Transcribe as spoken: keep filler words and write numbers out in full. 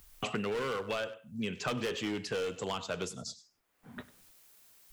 entrepreneur, or what, you know, tugged at you to, to launch that business?